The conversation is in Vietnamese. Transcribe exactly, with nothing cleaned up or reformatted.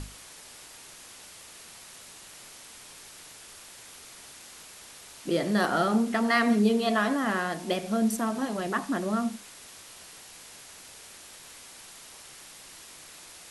Biển ở trong Nam hình như nghe nói là đẹp hơn so với ở ngoài Bắc mà đúng không?